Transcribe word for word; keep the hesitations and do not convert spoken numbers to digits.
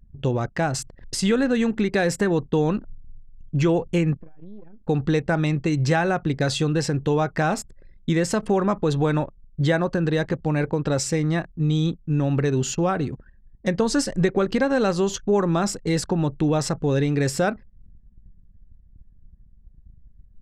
Tobacast. Si yo le doy un clic a este botón, yo entraría completamente ya a la aplicación de Centovacast y de esa forma, pues bueno, ya no tendría que poner contraseña ni nombre de usuario. Entonces, de cualquiera de las dos formas es como tú vas a poder ingresar.